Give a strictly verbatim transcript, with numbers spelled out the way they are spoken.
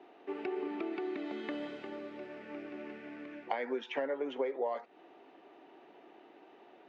I was trying to lose weight walking.